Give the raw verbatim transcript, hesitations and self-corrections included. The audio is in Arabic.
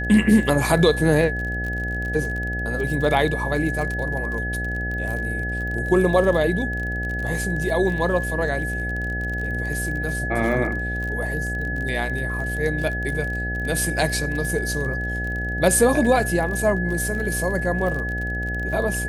انا لحد وقتنا هذا انا بريكنج باد عايده حوالي ثلاث او اربع مرات يعني، وكل مره بعيده بحس ان دي اول مره اتفرج عليه فيها يعني، بحس ان نفس اه وبحس ان يعني حرفيا لا ايه ده، نفس الاكشن نفس الاثاره، بس باخد وقتي يعني مثلا من السنه للسنه كام مره. لا بس